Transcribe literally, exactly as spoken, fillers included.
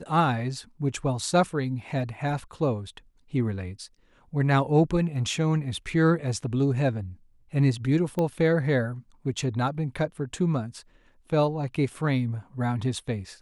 The eyes, which while suffering had half closed, he relates, were now open and shone as pure as the blue heaven, and his beautiful fair hair, which had not been cut for two months, fell like a frame round his face.